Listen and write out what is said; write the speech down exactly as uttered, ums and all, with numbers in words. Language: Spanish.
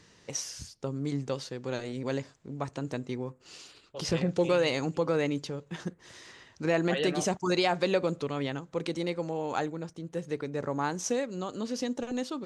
Es dos mil doce por ahí, igual es bastante antiguo. Ok, Quizás un poco ok. de, un poco de nicho. Vaya, Realmente quizás no. podrías verlo con tu novia, ¿no? Porque tiene como algunos tintes de, de romance. No, no sé si entra en eso,